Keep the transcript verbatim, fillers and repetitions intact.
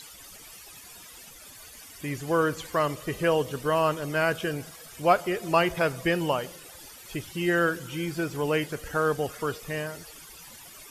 These words from Kahil Gibran, imagine what it might have been like to hear Jesus relate a parable firsthand.